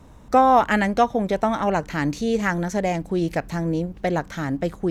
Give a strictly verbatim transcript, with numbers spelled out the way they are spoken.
ก็อันนั้นก็คงจะต้องเอาหลักฐานที่ทางนักแสดงคุยกับทางนี้เป็นหลักฐานไปคุย